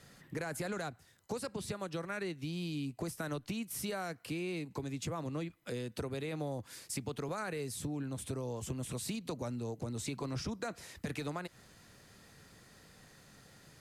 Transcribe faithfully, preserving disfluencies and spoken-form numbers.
Grazie. Allora, cosa possiamo aggiornare di questa notizia che, come dicevamo, noi eh, troveremo, si può trovare sul nostro, sul nostro sito quando, quando si è conosciuta, perché domani